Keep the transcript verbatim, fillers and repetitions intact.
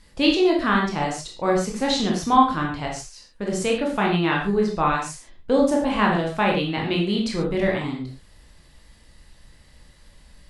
Staging a contest or a succession of small contests for the sake of finding out who is boss builds up a habit of fighting that may lead to a bitter end.